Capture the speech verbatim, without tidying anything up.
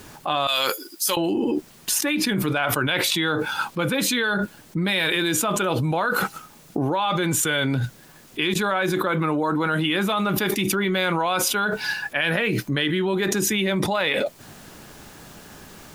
Uh, so stay tuned for that for next year. But this year, man, it is something else. Mark Robinson is your Isaac Redman Award winner. He is on the fifty-three man roster. And, hey, maybe we'll get to see him play.